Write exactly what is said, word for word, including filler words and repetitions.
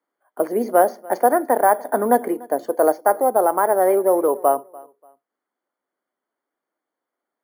Els bisbes estan enterrats en una cripta sota l'estàtua de la Mare de Déu d'Europa.